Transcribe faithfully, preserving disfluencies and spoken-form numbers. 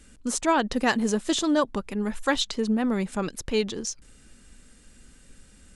Lestrade took out his official notebook and refreshed his memory from its pages.